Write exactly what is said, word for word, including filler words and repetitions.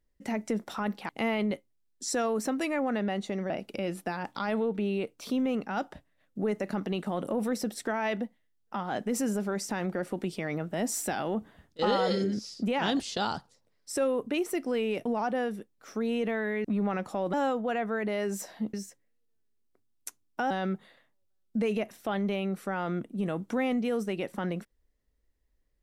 detective podcast. And so something I want to mention, Rick, is that I will be teaming up with a company called Oversubscribe. Uh, this is the first time Griff will be hearing of this. So it um, is. Yeah, I'm shocked. So basically, a lot of creators, you want to call them, uh, whatever it is, is um, they get funding from, you know, brand deals. They get funding